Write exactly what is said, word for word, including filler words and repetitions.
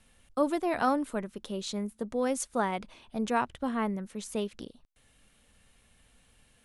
Over their own fortifications the boys fled and dropped behind them for safety.